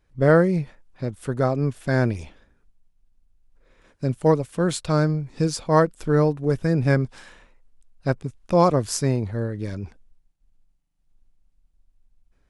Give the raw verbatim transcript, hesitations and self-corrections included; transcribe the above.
Barry had forgotten Fanny. Then for the first time his heart thrilled within him at the thought of seeing her again.